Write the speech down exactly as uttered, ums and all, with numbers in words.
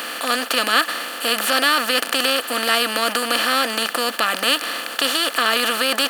अन्त्यमा एकजना व्यक्तिले उनलाई मधुमेह निको पार्ने केही आयुर्वेदिक